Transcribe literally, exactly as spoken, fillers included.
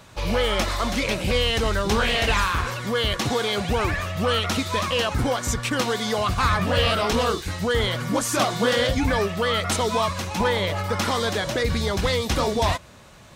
Where I'm getting head on a red eye. Red put in work. Red keep the airport security on high. Red alert. Red, what's up, Red? You know Red toe up. Red, the color that Baby and Wayne throw up.